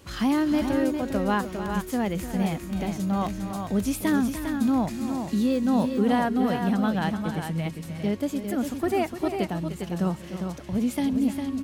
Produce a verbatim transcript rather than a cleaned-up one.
早めということは実はですね、私のおじさんの家の裏の山があってですね、で私いつもそこで掘ってたんですけど、おじさんに